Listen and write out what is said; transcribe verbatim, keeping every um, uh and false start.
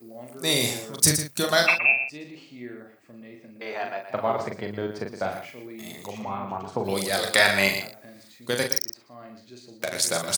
Niin, mutta sitten kyllä mä siihen, että varsinkin nyt sitten niin kun maailman sulun jälkeen, niin kuitenkin tämmöistä